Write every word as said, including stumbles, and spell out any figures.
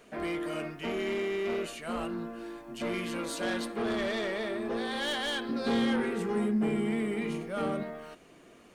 condition Jesus has bled, and there is remission.